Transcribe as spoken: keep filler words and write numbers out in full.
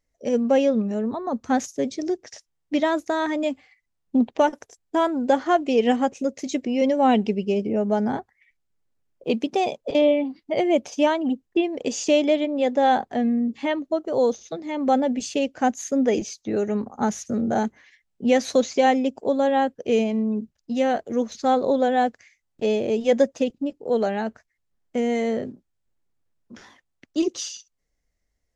e, bayılmıyorum ama pastacılık biraz daha hani mutfaktan daha bir rahatlatıcı bir yönü var gibi geliyor bana. E, bir de e, evet yani gittiğim şeylerin ya da em, hem hobi olsun hem bana bir şey katsın da istiyorum aslında. Ya sosyallik olarak em, ya ruhsal olarak e, ya da teknik olarak. E, ilk